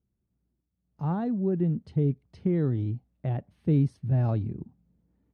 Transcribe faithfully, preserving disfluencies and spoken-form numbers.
I wouldn't take Terry at face value.